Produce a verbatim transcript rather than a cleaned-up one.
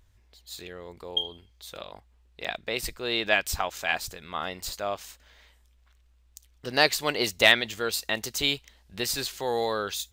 zero gold. So yeah, basically that's how fast it mines stuff. The next one is damage versus entity. This is for